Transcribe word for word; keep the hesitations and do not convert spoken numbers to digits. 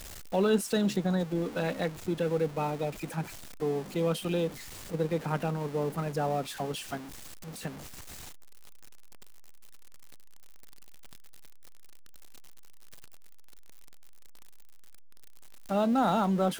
Always time সেখানে এক দুইটা করে বাঘ আর কি থাকে, তো কেউ আসলে ওদেরকে ঘাটানোর বা ওখানে যাওয়ার সাহস পায় না, বুঝছেন? না, আমরা আসলে